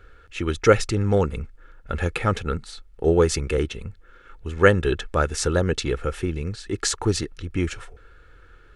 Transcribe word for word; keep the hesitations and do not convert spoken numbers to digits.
She was dressed in mourning, and her countenance, always engaging, was rendered by the solemnity of her feelings exquisitely beautiful.